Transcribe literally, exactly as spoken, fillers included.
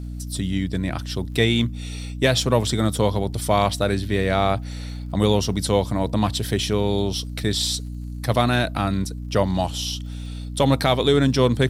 to you than the actual game. Yes, we're obviously going to talk about the farce that is V A R, and we'll also be talking about the match officials, Chris Kavanagh and John Moss. Dominic Calvert-Lewin and Jordan Pickford